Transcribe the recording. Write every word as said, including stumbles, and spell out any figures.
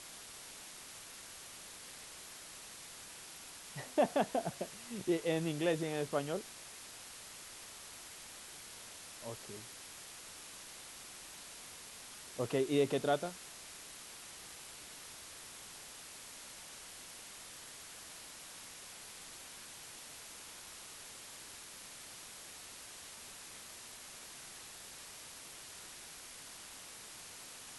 Y en inglés y en español. Ok. Ok, ¿y de qué trata?